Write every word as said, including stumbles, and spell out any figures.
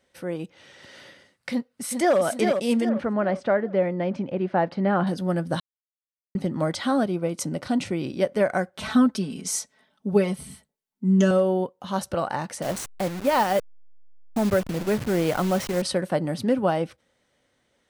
free. Con- still, still, it, even still. From when I started there in nineteen eighty-five to now, has one of the highest infant mortality rates in the country. Yet there are counties with no hospital access, and yet home birth midwifery, unless you're a certified nurse midwife,